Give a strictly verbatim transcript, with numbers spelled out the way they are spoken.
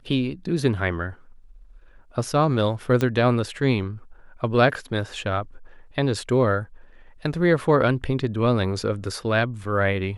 He, Dusenheimer. A sawmill further down the stream, a blacksmith shop, and a store, and three or four unpainted dwellings of the slab variety.